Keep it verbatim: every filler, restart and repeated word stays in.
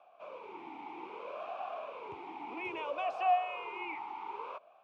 Lionel Messi!